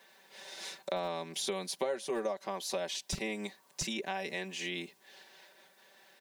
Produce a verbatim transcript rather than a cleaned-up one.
Um, so inspired solar dot com slash ting, T I N G.